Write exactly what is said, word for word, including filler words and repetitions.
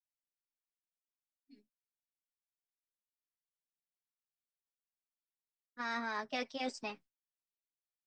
हम्म। हाँ हाँ, क्या किया उसने?